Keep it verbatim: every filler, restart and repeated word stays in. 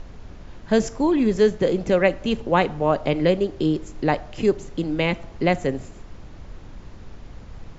Her school uses the interactive whiteboard and learning aids like cubes in math lessons.